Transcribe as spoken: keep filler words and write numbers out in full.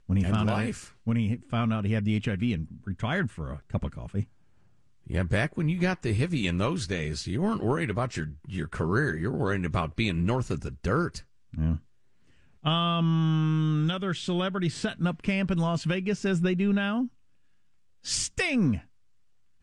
when he and found life. out when he found out he had the H I V and retired for a cup of coffee. Yeah, back when you got the H I V in those days, you weren't worried about your, your career. You were worried about being north of the dirt. Yeah. Um, another celebrity setting up camp in Las Vegas as they do now. Sting.